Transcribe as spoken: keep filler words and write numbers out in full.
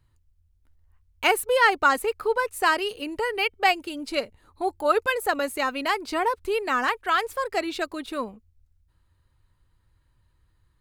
એસ.બી.આઈ. પાસે ખૂબ જ સારી ઈન્ટરનેટ બેંકિંગ છે. હું કોઈ પણ સમસ્યા વિના ઝડપથી નાણાં ટ્રાન્સફર કરી શકું છું.